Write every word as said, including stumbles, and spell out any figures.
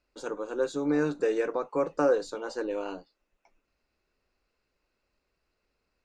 Los herbazales húmedos de hierba corta de zonas elevadas.